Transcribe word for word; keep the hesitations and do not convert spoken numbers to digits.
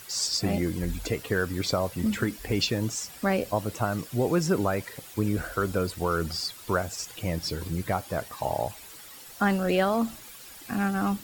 So right. you, you know, you take care of yourself, you mm-hmm. treat patients right. all the time. What was it like when you heard those words, breast cancer, when you got that call? Unreal. I don't know.